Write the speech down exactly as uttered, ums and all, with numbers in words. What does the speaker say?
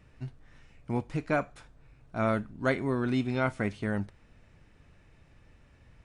and we'll pick up uh, right where we're leaving off right here. And